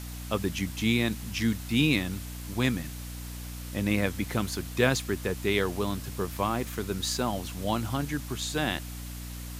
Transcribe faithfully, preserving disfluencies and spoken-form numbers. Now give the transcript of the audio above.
of the Judean, Judean women, and they have become so desperate that they are willing to provide for themselves one hundred percent